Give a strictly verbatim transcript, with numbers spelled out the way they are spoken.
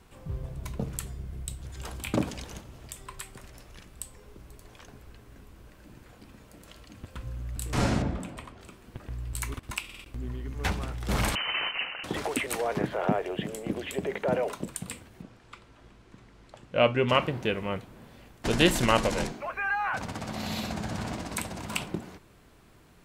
Se continuar nessa área, os inimigos te detectarão. Eu abri o mapa inteiro, mano. Eu odeio esse mapa, velho.